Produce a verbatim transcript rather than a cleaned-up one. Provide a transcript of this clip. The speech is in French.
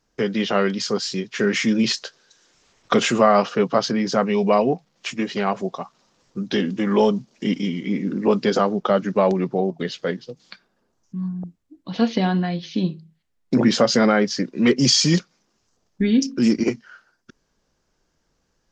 tu es déjà un licencié, tu es un juriste. Quand tu vas faire passer l'examen au barreau, tu deviens avocat de, de l'ordre et, et, et l'ordre des avocats du barreau de Port-au-Prince, par exemple. Mm. Ça, c'est en Haïti. Oui, ça, c'est en Haïti. Mais ici, oui. Et, et,